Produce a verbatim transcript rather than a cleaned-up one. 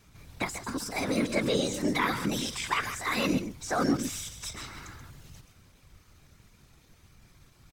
Das auserwählte Wesen darf nicht schwach sein, sonst...